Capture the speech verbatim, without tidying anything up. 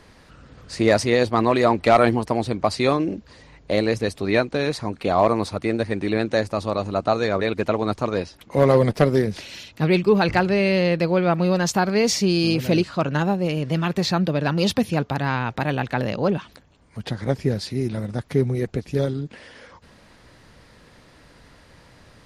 Sí, así es, Manoli, aunque ahora mismo estamos en Pasión, él es de Estudiantes, aunque ahora nos atiende gentilmente a estas horas de la tarde. Gabriel, ¿qué tal? Buenas tardes. Hola, buenas tardes. Gabriel Cruz, alcalde de Huelva, muy buenas tardes y buenas. Feliz jornada de, de Martes Santo, ¿verdad? Muy especial para, para el alcalde de Huelva. Muchas gracias, sí, la verdad es que muy especial.